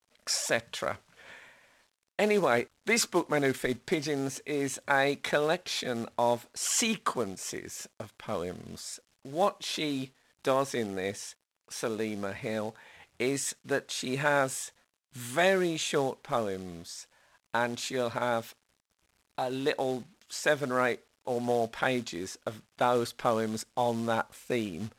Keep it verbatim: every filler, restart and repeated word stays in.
et cetera. Anyway, this book, Men Who Feed Pigeons, is a collection of sequences of poems. What she does in this, Salima Hill, is that she has very short poems, and she'll have a little seven or eight or more pages of those poems on that theme.